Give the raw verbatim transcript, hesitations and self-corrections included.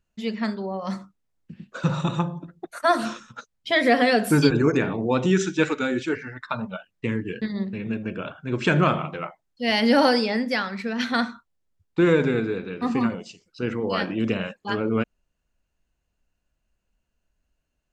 剧看多了，确实很有对对，气质。有点。我第一次接触德语确实是看那个电视剧，那嗯，个那那个那个片段吧，对吧？对，就演讲是吧？对对对对对，非常有气质。所以说我对，有点我我